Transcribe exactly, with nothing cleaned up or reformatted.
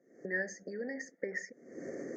y una especie